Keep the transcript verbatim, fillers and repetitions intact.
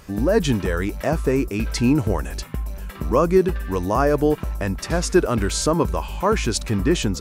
Legendary F A eighteen Hornet. Rugged, reliable, and tested under some of the harshest conditions